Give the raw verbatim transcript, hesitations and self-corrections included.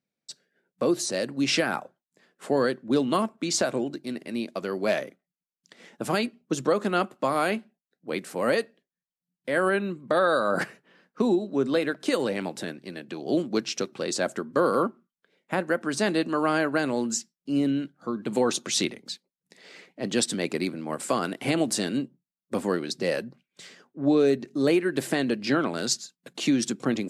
Both said, "We shall, for it will not be settled in any other way." The fight was broken up by, wait for it, Aaron Burr, who would later kill Hamilton in a duel, which took place after Burr had represented Maria Reynolds in her divorce proceedings. And just to make it even more fun, Hamilton, before he was dead, would later defend a journalist accused of printing